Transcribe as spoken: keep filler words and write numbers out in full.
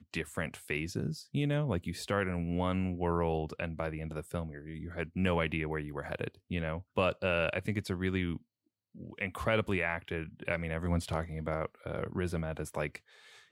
different phases, you know, like you start in one world and by the end of the film, you you had no idea where you were headed, you know, but uh, I think it's a really incredibly acted. I mean, everyone's talking about uh, Riz Ahmed as like,